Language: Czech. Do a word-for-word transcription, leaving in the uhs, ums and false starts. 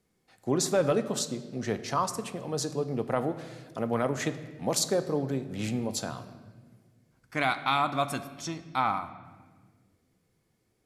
Kvůli své velikosti může částečně omezit lodní dopravu anebo narušit mořské proudy v Jižním oceánu. Kra A dvacet tři A.